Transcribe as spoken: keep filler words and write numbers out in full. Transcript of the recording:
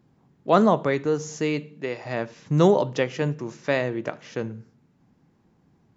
One operator said they have no objection to fare reduction